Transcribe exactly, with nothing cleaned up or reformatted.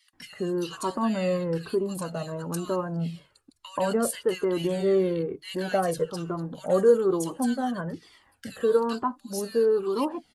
그 과정을 그린 거잖아요. 완전 어렸을 때 뇌를 뇌가 이제 점점 어른으로 성장하는 그런 딱 모습으로